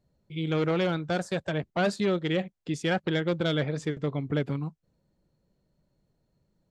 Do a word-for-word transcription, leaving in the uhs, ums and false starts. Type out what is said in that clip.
y logró levantarse hasta el espacio. Querías, quisieras pelear contra el ejército completo, ¿no?